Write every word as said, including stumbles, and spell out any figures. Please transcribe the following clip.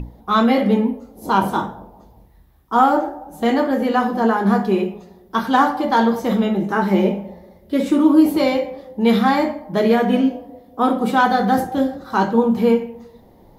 आमिर बिन सासा और ज़ैनब रज़ियल्लाहु तआला अन्हा के अखलाक के ताल्लुक से हमें मिलता है कि शुरू हुई से नहायत दरिया दिल और कुशादा दस्त खातून थे।